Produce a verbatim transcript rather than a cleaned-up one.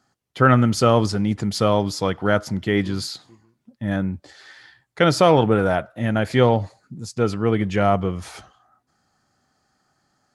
turn on themselves and eat themselves like rats in cages, and kind of saw a little bit of that. And I feel this does a really good job of